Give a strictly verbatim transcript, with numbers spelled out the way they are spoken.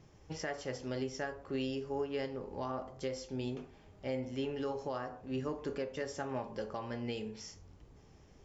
Names such as Melissa Kwee, Ho Yen Wah Jesmine and Lim Loh Huat, we hope to capture some of the common names.